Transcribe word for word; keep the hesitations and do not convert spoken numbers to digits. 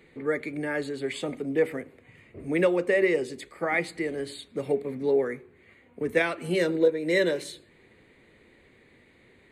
recognizes there's something different. We know what that is. It's Christ in us, the hope of glory. Without Him living in us,